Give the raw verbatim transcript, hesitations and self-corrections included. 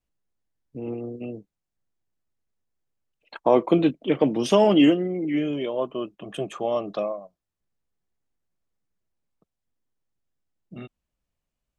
음, 아, 근데 약간 무서운 이런 류 영화도 엄청 좋아한다.